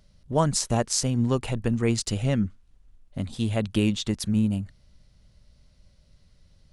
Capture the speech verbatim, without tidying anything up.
Once that same look had been raised to him, and he had gauged its meaning.